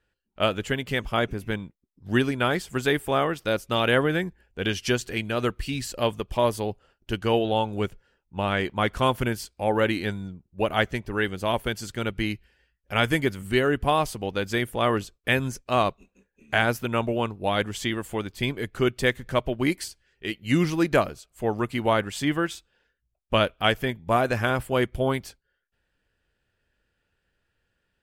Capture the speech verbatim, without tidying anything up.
Uh, the training camp hype has been really nice for Zay Flowers. That's not everything. That is just another piece of the puzzle to go along with my my confidence already in what I think the Ravens' offense is going to be. And I think it's very possible that Zay Flowers ends up as the number one wide receiver for the team. It could take a couple weeks. It usually does for rookie wide receivers. But I think by the halfway point,